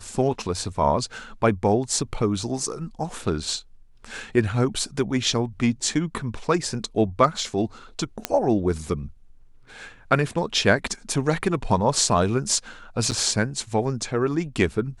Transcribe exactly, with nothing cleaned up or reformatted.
thoughtless of ours by bold supposals and offers, in hopes that we shall be too complacent or bashful to quarrel with them, and if not checked, to reckon upon our silence as assent voluntarily given